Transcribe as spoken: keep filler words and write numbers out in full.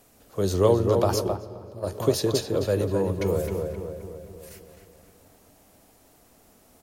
for his role in the battle, acquitted of any wrongdoing.